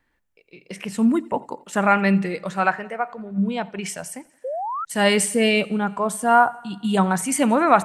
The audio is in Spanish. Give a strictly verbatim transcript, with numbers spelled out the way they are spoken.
Es que son muy pocos, o sea, realmente, o sea, la gente va como muy a prisas, ¿eh? O sea, es eh, una cosa y, y aún así se mueve bastante.